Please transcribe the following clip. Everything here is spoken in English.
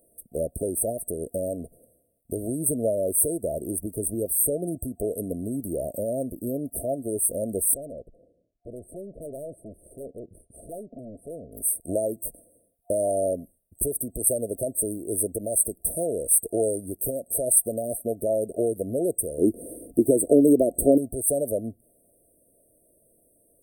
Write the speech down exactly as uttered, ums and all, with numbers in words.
uh, place after. And the reason why I say that is because we have so many people in the media and in Congress and the Senate that are saying quite honestly frightening things like uh, fifty percent of the country is a domestic terrorist, or you can't trust the National Guard or the military because only about twenty percent of them